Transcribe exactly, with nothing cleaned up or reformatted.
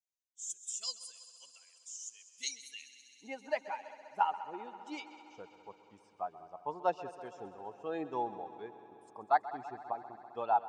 Trzy tysiące oddaję trzy pięćset. Nie zlekaj, zadzwoń już dziś. Przed podpisywaniem zapoznaj się z treścią dołączonej do umowy lub skontaktuj się z bankiem do